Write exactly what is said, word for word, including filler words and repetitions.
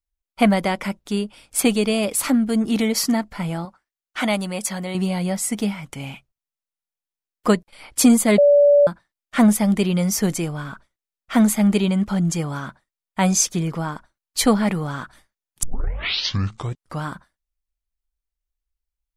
해마다 각기 세겔의 삼분 일을 수납하여 하나님의 전을 위하여 쓰게 하되 곧 진설과 항상 드리는 소제와 항상 드리는 번제와 안식일과 초하루와 술것과